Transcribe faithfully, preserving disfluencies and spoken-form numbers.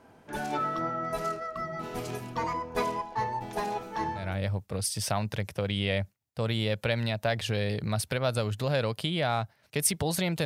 Jeho proste soundtrack, ktorý je, ktorý je pre mňa tak, že ma sprevádza už dlhé roky a keď si pozriem ten